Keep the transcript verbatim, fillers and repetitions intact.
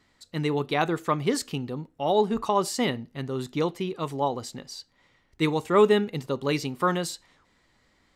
and they will gather from his kingdom all who cause sin and those guilty of lawlessness. They will throw them into the blazing furnace,